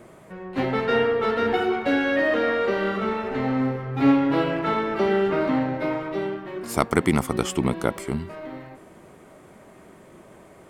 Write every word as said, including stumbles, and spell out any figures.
Θα πρέπει να φανταστούμε κάποιον